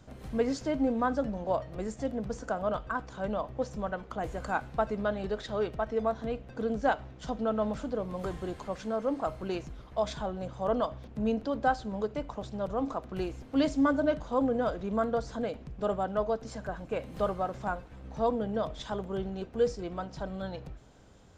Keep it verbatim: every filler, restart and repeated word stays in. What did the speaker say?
Magistrate ni manjak bungo magistrate ni busaka ngono athaino postmortem khlaijaka patimani riksawi patimathani kringjak sopno no musudro mongoi buri khroksna romkha police o salni horono mintu das mongote khroksna romkha police police manjane khongno rimando sane dorbar nogo tisaka hanke dorbar phang khongno salburini police remand chanani